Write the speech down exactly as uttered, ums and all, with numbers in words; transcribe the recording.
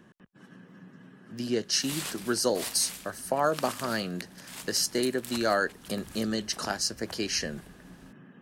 The achieved results are far behind the state of the art in image classification.